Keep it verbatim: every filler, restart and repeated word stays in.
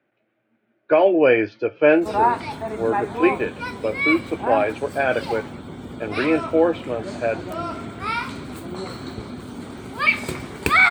Galway's defenses were depleted, but food supplies were adequate, and reinforcements had